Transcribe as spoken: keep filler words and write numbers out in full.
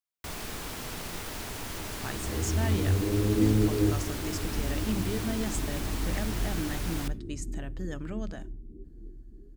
Pfizer Sverige. I min podcast att diskutera inbjudna gäster ett aktuellt ämne inom ett visst terapiområde.